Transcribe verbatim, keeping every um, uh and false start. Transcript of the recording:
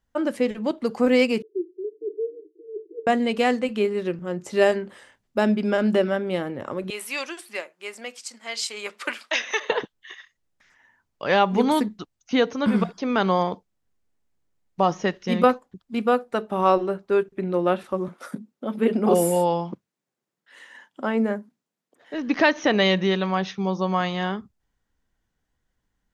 da feribotla Kore'ye geçiyorsun. Benle gel de gelirim. Hani tren ben bilmem demem yani. Ama geziyoruz ya. Gezmek için her şeyi yaparım. Ya Yoksa bunu fiyatına bir bakayım ben o bir bahsettiğin. bak bir bak da pahalı. dört bin dolar falan. Haberin olsun. Oo. Aynen. Biz birkaç seneye diyelim aşkım o zaman ya.